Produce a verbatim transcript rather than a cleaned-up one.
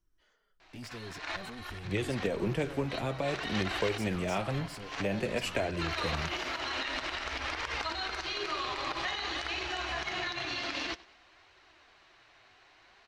Während der Untergrundarbeit in den folgenden Jahren lernte er Stalin kennen.